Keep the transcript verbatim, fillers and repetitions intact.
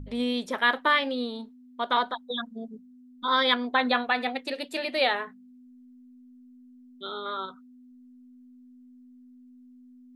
Di Jakarta ini, kota-kota yang eh, yang panjang-panjang kecil-kecil itu ya. Eh,